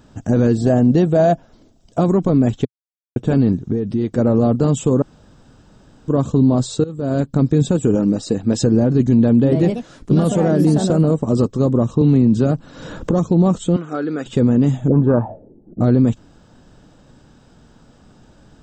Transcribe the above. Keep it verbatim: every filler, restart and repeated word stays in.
əvəzləndi və Avropa Məhkəməsi ötən il verdiyi qərarlardan sonra buraxılması və kompensasiya ödənməsi məsələləri də gündəmdə idi. Bundan sonra Əli İnsanov azadlığa buraxılmayınca buraxılmaq üçün Ali Məhkəməni öncə Ali Məhkəməni